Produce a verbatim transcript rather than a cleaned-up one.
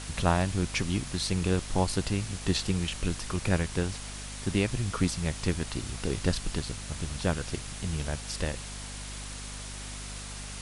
The client will attribute the singular paucity of distinguished political characters to the ever-increasing activity of the despotism of the majority in the United States.